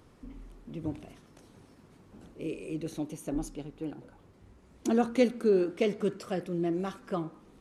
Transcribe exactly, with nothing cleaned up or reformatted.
du bon père et, et de son testament spirituel encore. Alors, quelques, quelques traits tout de même marquants